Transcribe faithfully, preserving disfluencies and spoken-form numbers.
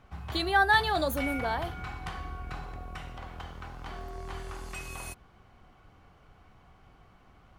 君は何を望むんだい？